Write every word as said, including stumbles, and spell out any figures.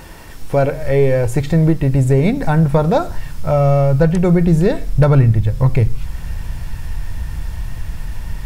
For a sixteen bit it is a int, and for the uh, thirty-two bit is a double integer. Okay.